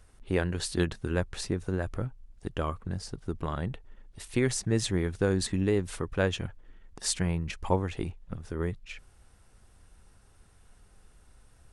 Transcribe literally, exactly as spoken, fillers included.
He understood the leprosy of the leper, the darkness of the blind, the fierce misery of those who live for pleasure, the strange poverty of the rich.